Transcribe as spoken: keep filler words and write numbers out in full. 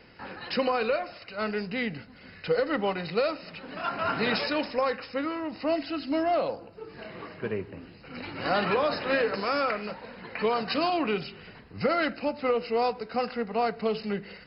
To my left, and indeed to everybody's left, the sylph-like figure of Francis Morel. Good evening. And lastly, a man who I'm told is very popular throughout the country, but I personally